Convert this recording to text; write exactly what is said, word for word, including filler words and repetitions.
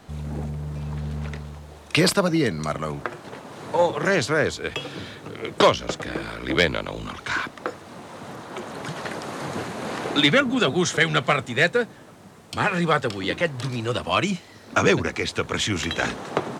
Què estava dient, Marlowe? Oh, res, res. Coses que li venen a un al cap. Li ve algú de gust fer una partideta? M'ha arribat avui aquest dominó de vori. A veure aquesta preciositat.